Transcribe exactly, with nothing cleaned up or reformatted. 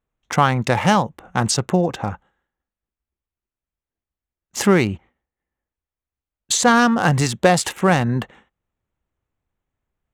trying to help and support her. three. Sam and his best friend